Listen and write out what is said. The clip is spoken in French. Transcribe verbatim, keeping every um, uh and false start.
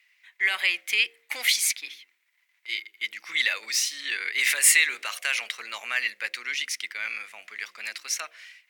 leur a été confisqué. Et, et du coup, il a aussi euh, effacé le partage entre le normal et le pathologique, ce qui est quand même, enfin, on peut lui reconnaître ça.